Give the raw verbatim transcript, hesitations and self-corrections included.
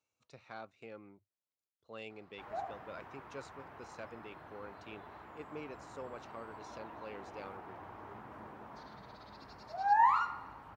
to have him playing in Bakersfield, but I think just with the seven-day quarantine, it made it so much harder to send players down and